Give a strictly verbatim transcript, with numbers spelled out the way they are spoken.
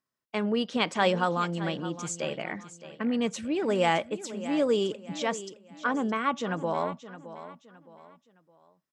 And we can't tell you how long you might need to stay there. I mean, it's really a, it's really just unimaginable